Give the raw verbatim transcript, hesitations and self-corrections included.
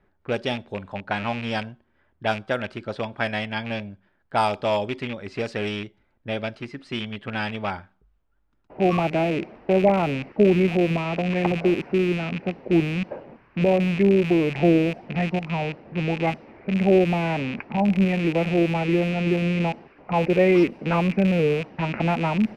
เพื่อแจ้งผลของการห้องเรียนดังเจ้าหน้าที่กระทรวงภายในนางหนึ่งกล่าวต่อวิทยุเอเชียเสรีในวันที่สิบสี่มิถุนายนนี้ว่าโทรมาได้แต่ว่าผู้ที่โทรมาต้องได้ระบุชื่อนามสกุลบอนอยู่เบอร์โทรให้พวกเขาสมมุติว่าเพิ่นโทรมาห้องเรียนหรือว่าโทรมาเรื่องนั้นเรื่องนี้เนาะเขาจะได้นำเสนอทางคณะนำ